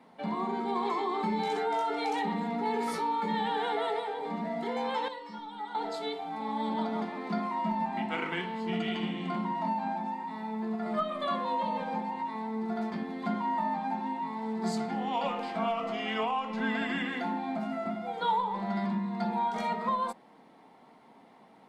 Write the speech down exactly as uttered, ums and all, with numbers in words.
Mi permetti? Sbocciati oggi? No, non è così.